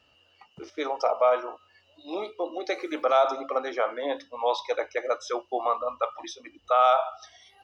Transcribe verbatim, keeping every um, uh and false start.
Eu fiz um trabalho muito, muito equilibrado de planejamento, o nosso quero aqui agradecer ao comandante da Polícia Militar,